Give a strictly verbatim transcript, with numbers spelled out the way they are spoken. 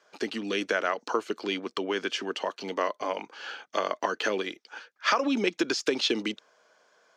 I think you laid that out perfectly with the way that you were talking about um, uh, R. Kelly. How do we make the distinction between